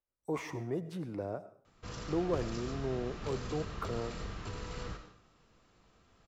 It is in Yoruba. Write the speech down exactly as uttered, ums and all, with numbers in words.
Oṣù méjìlá ló wà nínú ọdún kan.